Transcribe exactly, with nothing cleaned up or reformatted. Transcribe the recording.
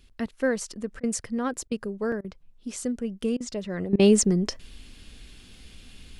At first, the prince could not speak a word. He simply gazed at her in amazement.